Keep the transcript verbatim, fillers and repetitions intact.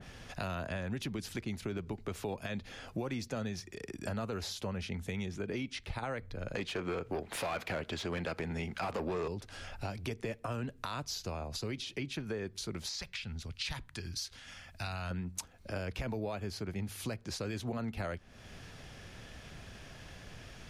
Uh, and Richard was flicking through the book before, and what he's done is another astonishing thing is that each character, each of the well five characters who end up in the other world, uh, get their own art style. So each each of their sort of sections or chapters, um, uh, Campbell White has sort of inflected. So there's one character.